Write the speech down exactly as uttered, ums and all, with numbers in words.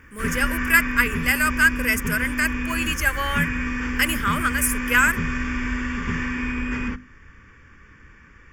म्हज्या उपरांत आयिल्ल्या लोकांक रेस्टॉरंटांत पयलीं जेवण, आनी हांव हांगा सुक्यार?